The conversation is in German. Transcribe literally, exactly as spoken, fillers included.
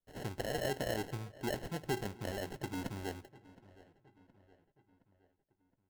sind drei alte Eisen, die als Naturdenkmäler ausgewiesen sind.